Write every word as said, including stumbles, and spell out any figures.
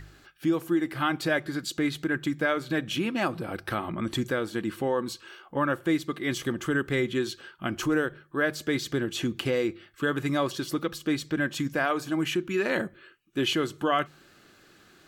Feel free to contact us at spacespinner two thousand at gmail dot com on the two thousand eighty forums or on our Facebook, Instagram, and Twitter pages. On Twitter, we're at spacespinner two K. For everything else, just look up Spacespinner two thousand and we should be there. This show is brought